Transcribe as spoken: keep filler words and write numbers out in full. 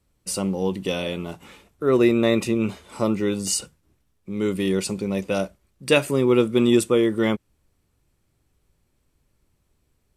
some old guy in a early nineteen hundreds movie or something like that. Definitely would have been used by your grandpa.